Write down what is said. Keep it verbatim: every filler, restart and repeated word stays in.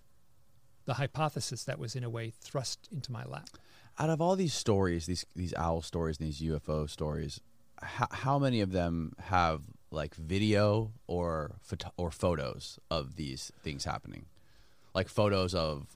the hypothesis that was in a way thrust into my lap. Out of all these stories, these these owl stories, and these U F O stories, how, how many of them have like video or photo or photos of these things happening? Like photos of